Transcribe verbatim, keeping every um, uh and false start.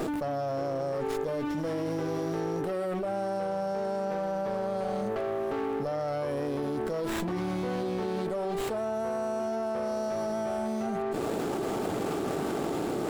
thoughts that linger lie like a sweet old sigh.